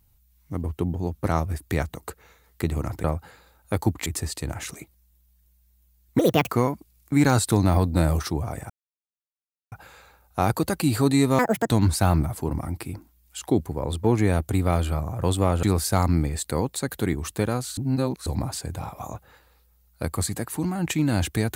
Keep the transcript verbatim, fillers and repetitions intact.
lebo to bolo práve v piatok, keď ho na a kupči ceste našli. Milý Piatko vyrástol na hodného šuhája. A ako taký chodieval potom sám na furmanky. Skúpoval zbožia, privážal a rozvážal sám miesto otca, ktorý už teraz del z doma sedával. Ako si tak furmančí náš Piatko